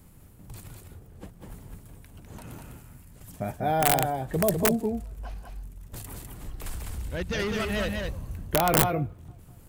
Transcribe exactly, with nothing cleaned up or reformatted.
Haha. Come on, come on. Right there, he's on hit. Got him. Got him.